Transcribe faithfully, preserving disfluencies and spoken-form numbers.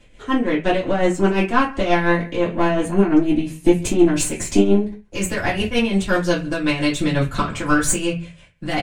hundred, but it was, when I got there, it was, I don't know, maybe fifteen or sixteen. Is there anything in terms of the management of controversy that